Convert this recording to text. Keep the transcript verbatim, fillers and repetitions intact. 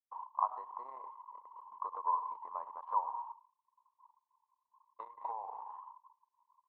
当てて御言葉を聞いてまいりましょう。栄光、